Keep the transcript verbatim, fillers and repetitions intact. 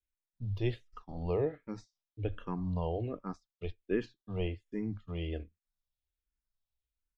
This colour has become known as British racing green.